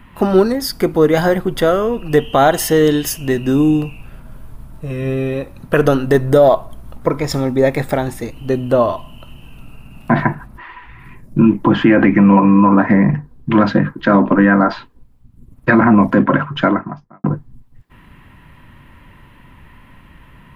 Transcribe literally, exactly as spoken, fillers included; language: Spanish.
comunes que podrías haber escuchado, de parcels, de do, eh, perdón, de do, porque se me olvida que es francés, de do. Pues fíjate que no, no las he, no las he escuchado, pero ya las, ya las anoté para escucharlas más tarde.